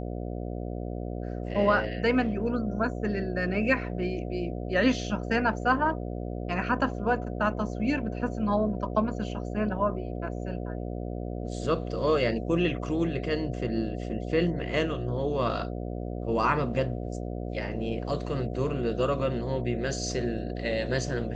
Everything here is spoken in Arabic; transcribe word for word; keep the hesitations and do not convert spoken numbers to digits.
هو دايمًا بيقولوا الممثل الناجح بي بي بيعيش الشخصية نفسها، يعني حتى في الوقت بتاع التصوير بتحس إن هو متقمص الشخصية اللي هو بيمثلها يعني. بالضبط آه، يعني كل الcrew اللي كان في ال في الفيلم قالوا إن هو هو أعمى بجد، يعني أتقن الدور لدرجة إن هو بيمثل آآ مثلًا